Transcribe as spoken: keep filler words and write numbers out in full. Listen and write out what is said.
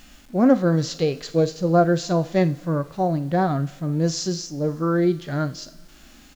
One of her mistakes was to let herself in for a calling down from Missus Livery Johnson.